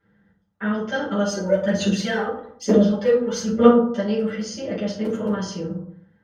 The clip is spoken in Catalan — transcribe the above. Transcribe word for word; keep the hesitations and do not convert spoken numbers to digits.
Alta a la Seguretat Social si resulta impossible obtenir d'ofici aquesta informació.